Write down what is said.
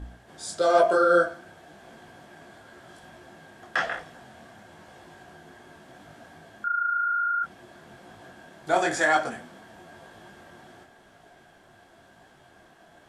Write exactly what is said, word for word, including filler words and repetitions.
stopper, nothing's happening.